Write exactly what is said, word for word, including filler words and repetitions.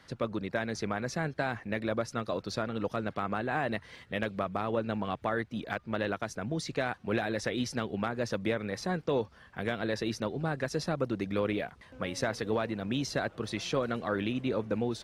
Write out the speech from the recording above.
Sa paggunita ng Semana Santa, naglabas ng kautusan ng lokal na pamahalaan na nagbabawal ng mga party at malalakas na musika mula alas sais ng umaga sa Biyernes Santo hanggang alas sais ng umaga sa Sabado de Gloria. May isasagawa din ang misa at prosesyon ng Our Lady of the Most